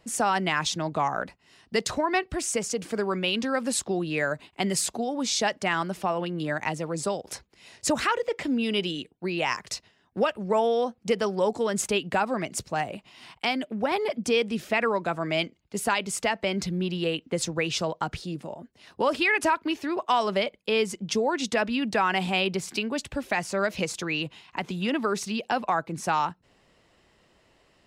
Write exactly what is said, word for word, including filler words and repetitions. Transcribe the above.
saw a National Guard. The torment persisted for the remainder of the school year, and the school was shut down the following year as a result. So how did the community react? What role did the local and state governments play? And when did the federal government decide to step in to mediate this racial upheaval? Well, here to talk me through all of it is George W. Donahue, Distinguished Professor of History at the University of Arkansas.